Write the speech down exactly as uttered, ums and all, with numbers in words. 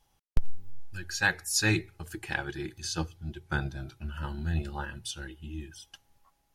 The exact shape of the cavity is often dependent on how many lamps are used.